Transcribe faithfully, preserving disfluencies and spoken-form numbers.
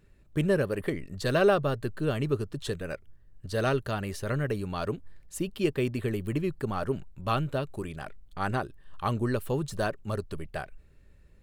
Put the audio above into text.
பின்னர் அவர்கள் ஜலாலாபாத்துக்கு அணிவகுத்துச் சென்றனர், ஜலால் கானை சரணடையுமாறும் சீக்கிய கைதிகளை விடுவிக்குமாறும் பாந்தா கூறினார், ஆனால் அங்குள்ள ஃபௌஜ்தார் மறுத்துவிட்டார்.